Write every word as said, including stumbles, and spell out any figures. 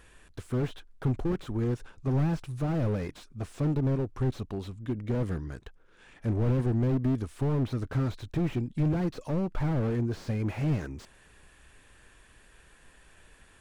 The first comports with, the last violates the fundamental principles of good government, and whatever may be the forms of the Constitution, unites all power in the same hands.